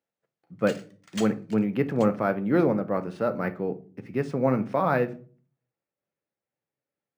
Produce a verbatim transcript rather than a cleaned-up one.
But when when you get to one and five, and you're the one that brought this up, Michael, if he gets to one and five